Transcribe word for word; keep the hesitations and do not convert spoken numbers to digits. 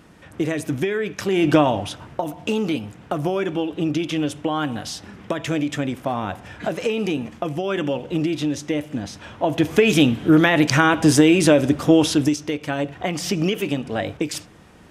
It has the very clear goals of ending avoidable Indigenous blindness by twenty twenty-five, of ending avoidable Indigenous deafness, of defeating rheumatic heart disease over the course of this decade, and significantly